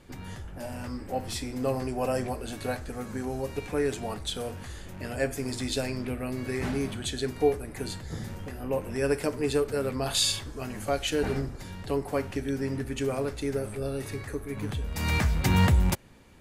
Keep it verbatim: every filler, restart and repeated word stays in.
Um, obviously, not only what I want as a director of rugby, but what the players want. So, you know, everything is designed around their needs, which is important because, you know, a lot of the other companies out there are mass manufactured and don't quite give you the individuality that, that I think cookery gives you.